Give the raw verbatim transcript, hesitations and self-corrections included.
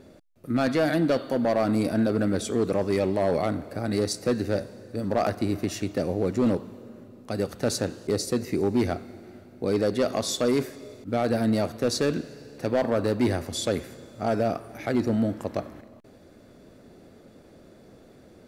ما جاء عند الطبراني أن ابن مسعود رضي الله عنه كان يستدفئ بامرأته في الشتاء وهو جنب قد اغتسل، يستدفئ بها، وإذا جاء الصيف بعد أن يغتسل تبرد بها في الصيف. هذا حديث منقطع.